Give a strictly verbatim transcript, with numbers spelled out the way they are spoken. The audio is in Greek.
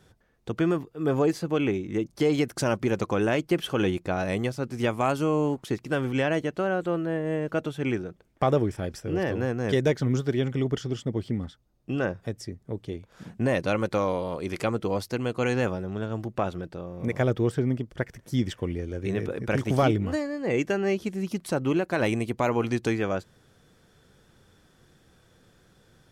Το οποίο με, με βοήθησε πολύ. Και γιατί ξαναπήρα το κολλάι και ψυχολογικά. Ένιωθα ότι διαβάζω, ξέρεις, κοίτα βιβλιαράκια τώρα των ε, κάτω σελίδων. Πάντα βοηθάει, πιστεύω. Ναι, αυτό. Ναι, ναι. Και εντάξει, νομίζω ότι ταιριάζουν και λίγο περισσότερο στην εποχή μας. Ναι. Έτσι, οκ. Okay. Ναι, τώρα με το, ειδικά με το Όστερ με κοροϊδεύανε. Μου λέγανε πού πας με το. Ναι, καλά, του Όστερ είναι και πρακτική δυσκολία. Δηλαδή. Είναι ε, πρακτική. Ναι, ναι, ναι. Ήταν, είχε τη δική του τσαντούλα. Καλά, είναι και πάρα πολύ. Το έχει διαβάσει.